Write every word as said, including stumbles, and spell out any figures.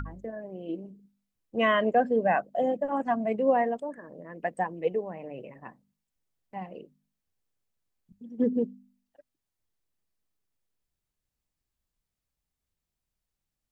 ช่วงนี้งานก็คือแบบ เออก็ทำไปด้วยแล้วก็หางานประจำไปด้วยอะไรอย่างเงี้ยค่ะใช่